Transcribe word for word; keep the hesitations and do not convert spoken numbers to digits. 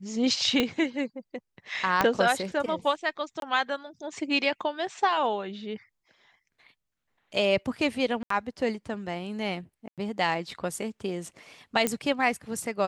desistir. Ah, Então, eu com acho que se eu não certeza. fosse acostumada, eu não conseguiria começar hoje. É, porque vira um hábito ele também, né? É verdade, com certeza. Mas o que mais que você gosta